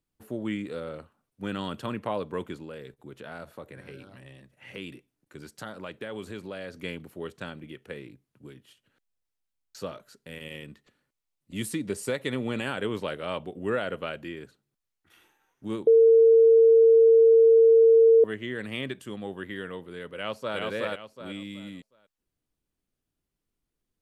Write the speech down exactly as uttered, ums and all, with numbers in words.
before we uh went on, Tony Pollard broke his leg, which I fucking hate, yeah. man. Hate it. Because it's time, like that was his last game before it's time to get paid, which sucks. And you see, the second it went out, it was like, oh, but we're out of ideas. We'll over here and hand it to him over here and over there. But outside, outside of that, outside, we outside, outside.